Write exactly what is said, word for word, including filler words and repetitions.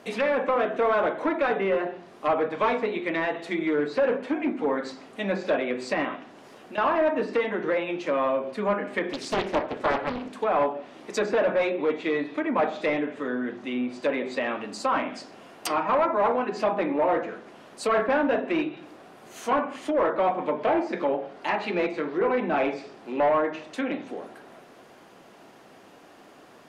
Today I thought I'd throw out a quick idea of a device that you can add to your set of tuning forks in the study of sound. Now I have the standard range of two hundred fifty-six up to five hundred twelve. It's a set of eight, which is pretty much standard for the study of sound in science. Uh, however, I wanted something larger. So I found that the front fork off of a bicycle actually makes a really nice large tuning fork.